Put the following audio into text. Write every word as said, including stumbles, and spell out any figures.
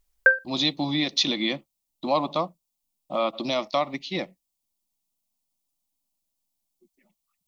मुझे ये मूवी अच्छी लगी है। तुम और बताओ। अ, तुमने अवतार देखी है?